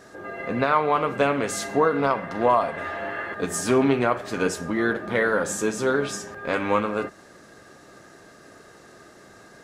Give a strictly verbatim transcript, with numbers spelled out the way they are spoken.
And now one of them is squirting out blood. It's zooming up to this weird pair of scissors, and one of the